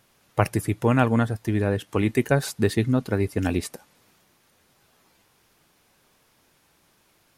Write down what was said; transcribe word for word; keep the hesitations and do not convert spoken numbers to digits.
Participó en algunas actividades políticas de signo tradicionalista.